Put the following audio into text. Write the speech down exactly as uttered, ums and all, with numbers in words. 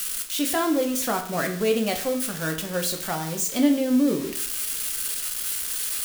She found Lady Throckmorton waiting at home for her, to her surprise, in a new mood.